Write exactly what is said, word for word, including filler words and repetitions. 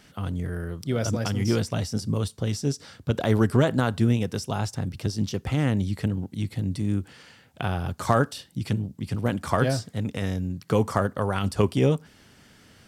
on your U S um, license. on your U S license most places. But I regret not doing it this last time because in Japan you can you can do uh, cart. You can you can rent carts yeah. and and go kart around Tokyo.